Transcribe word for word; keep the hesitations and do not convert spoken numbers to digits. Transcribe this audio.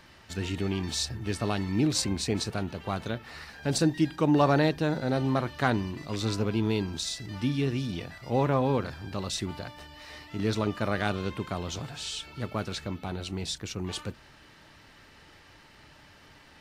de gironins des de l'any mil cinc-cents setanta-quatre han sentit com la Veneta ha anat marcant els esdeveniments dia a dia, hora a hora de la ciutat. Ella és l'encarregada de tocar les hores. Hi ha quatre campanes més que són més petites.